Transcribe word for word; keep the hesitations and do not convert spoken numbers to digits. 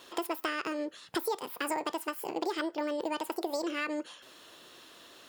das, was da ähm, passiert ist, also über das, was über die Handlungen, über das, was die gesehen haben.